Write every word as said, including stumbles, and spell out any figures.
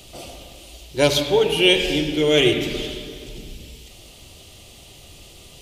Господь же им говорит: